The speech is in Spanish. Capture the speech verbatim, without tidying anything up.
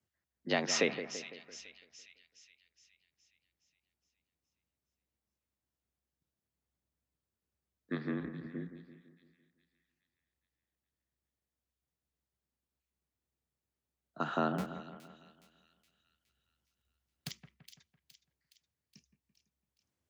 Yangtze. Ujú, ujú. Ajá.